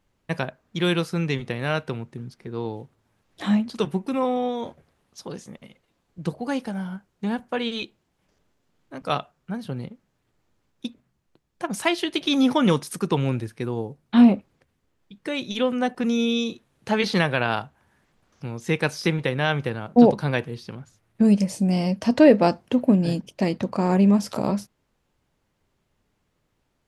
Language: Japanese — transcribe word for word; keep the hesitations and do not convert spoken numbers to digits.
なんかいろいろ住んでみたいなって思ってるんですけど、はい。ちょっと僕の、そうですね、どこがいいかな。でもやっぱり、なんか、なんでしょうね。い、多分最終的に日本に落ち着くと思うんですけど、はい。一回いろんな国旅しながら、その生活してみたいな、みたいな、ちょっとお、考えたりしてます。良いですね。例えば、どこはい。に行きたいとかありますか？